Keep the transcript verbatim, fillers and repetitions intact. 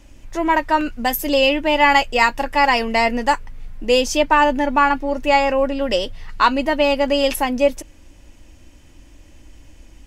ുമടക്കം ബസ്സിൽ ഏഴുപേരാണ് യാത്രക്കാരായി ഉണ്ടായിരുന്നത്. ദേശീയപാത നിർമ്മാണം പൂർത്തിയായ റോഡിലൂടെ അമിത വേഗതയിൽ സഞ്ചരിച്ച